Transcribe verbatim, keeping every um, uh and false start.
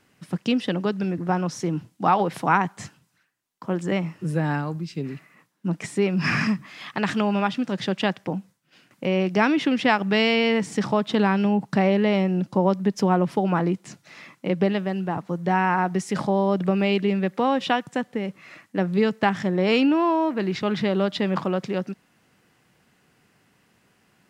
אופקים שנוגעות במגוון נושאים. וואו, אפרת, כל זה. זה ההובי שלי. מקסים. אנחנו ממש מתרגשות שאת פה. גם משום שהרבה שיחות שלנו כאלה הן קורות בצורה לא פורמלית, בין לבין בעבודה, בשיחות, במיילים, ופה אפשר קצת להביא אותך אלינו ולשאול שאלות שהן יכולות להיות